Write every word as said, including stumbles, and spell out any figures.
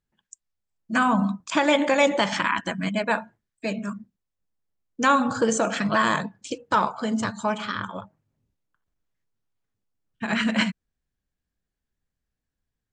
น่องถ้าเล่นก็เล่นแต่ขาแต่ไม่ได้แบบเป็นน่องน่องคือส่วนข้างล่างที่ต่อขึ้นจากข้อเท้าอ่ะ